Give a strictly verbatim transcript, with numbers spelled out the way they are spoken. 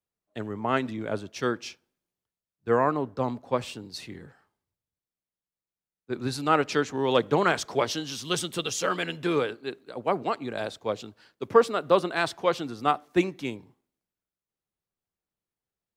and remind you as a church, there are no dumb questions here. This is not a church where we're like, don't ask questions, just listen to the sermon and do it. I want you to ask questions. The person that doesn't ask questions is not thinking.